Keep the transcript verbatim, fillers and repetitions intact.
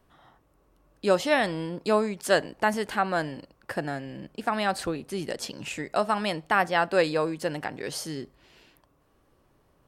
有些人忧郁症，但是他们可能一方面要处理自己的情绪，二方面大家对忧郁症的感觉是